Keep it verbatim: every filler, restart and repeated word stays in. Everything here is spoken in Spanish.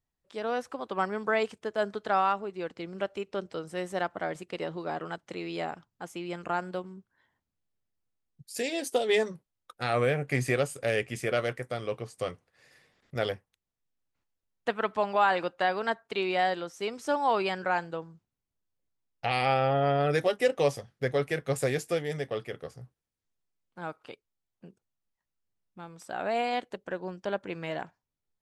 Quiero es como tomarme un break de tanto trabajo y divertirme un ratito, entonces era para ver si querías jugar una trivia así bien random. Sí, está bien. A ver, quisieras, eh, quisiera ver qué tan locos están. Dale. Te propongo algo, te hago una trivia de los Simpson o bien random. Ah, de cualquier cosa, de cualquier cosa. Yo estoy bien de cualquier cosa. Ok, vamos a ver, te pregunto la primera.